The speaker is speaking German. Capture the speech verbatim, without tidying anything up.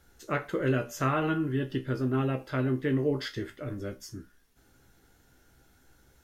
aktueller Zahlen wird die Personalabteilung den Rotstift ansetzen.